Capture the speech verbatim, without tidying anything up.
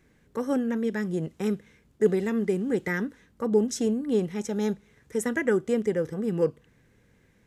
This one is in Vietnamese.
có hơn năm mươi ba nghìn em, từ mười lăm đến mười tám có bốn mươi chín nghìn hai trăm em, thời gian bắt đầu tiêm từ đầu tháng mười một.